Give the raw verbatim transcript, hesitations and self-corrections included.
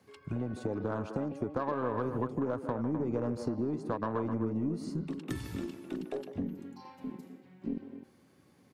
Allez, monsieur Albert Einstein, tu veux pas re re retrouver la formule égale M C deux, histoire d'envoyer du bonus?